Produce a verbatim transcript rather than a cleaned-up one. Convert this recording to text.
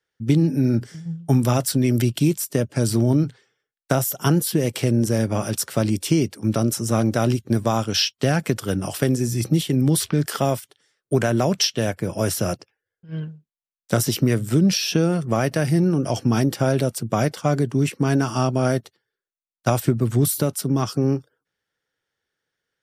binden, um wahrzunehmen, wie geht's der Person, das anzuerkennen selber als Qualität, um dann zu sagen, da liegt eine wahre Stärke drin, auch wenn sie sich nicht in Muskelkraft oder Lautstärke äußert. Mhm. Dass ich mir wünsche, weiterhin und auch meinen Teil dazu beitrage, durch meine Arbeit dafür bewusster zu machen,